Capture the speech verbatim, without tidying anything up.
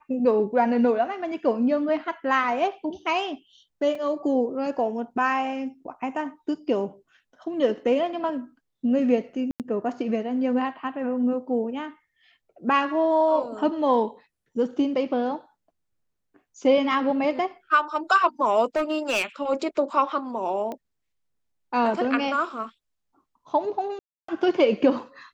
Đủ đoạn này nổi lắm em, mà như kiểu nhiều người hát lại ấy cũng hay. Tên Âu Cụ rồi có một bài của ai ta, cứ kiểu không nhớ tên nhưng mà người Việt thì kiểu ca sĩ Việt là nhiều người hát hát về người Âu Cụ nhá. Bà có ừ. hâm mộ Justin Bieber không? Selena Gomez đấy. Không, không có hâm mộ, tôi nghe nhạc thôi chứ tôi không hâm mộ. Ờ, thích anh nghe... đó hả? Không, không, tôi thấy kiểu